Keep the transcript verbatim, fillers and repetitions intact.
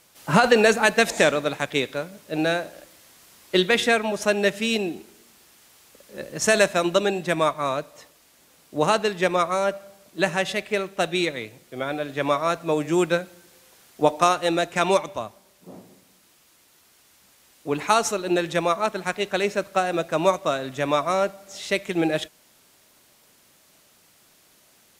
هذا النزعة تفترض الحقيقة أن البشر مصنفين سلفا ضمن جماعات، وهذه الجماعات لها شكل طبيعي، بمعنى الجماعات موجودة وقائمة كمعطى. والحاصل أن الجماعات الحقيقة ليست قائمة كمعطى، الجماعات شكل من أشكال